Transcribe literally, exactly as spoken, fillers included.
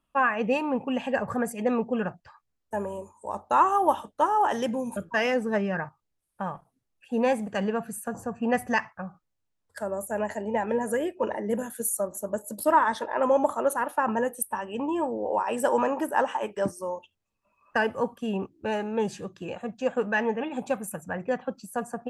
عيدان من كل حاجه او خمس عيدان من كل ربطه. تمام، واقطعها واحطها واقلبهم في بعض. قطعيه صغيره. اه. في ناس بتقلبها في الصلصه وفي ناس لا. خلاص، انا خليني اعملها زيك ونقلبها في الصلصه، بس بسرعه عشان انا ماما خلاص عارفه عماله تستعجلني و- وعايزه اقوم انجز الحق الجزار. طيب اوكي، م- ماشي اوكي. حطي حط- بعد ما تعملي حطيها في الصلصه، بعد كده تحطي الصلصه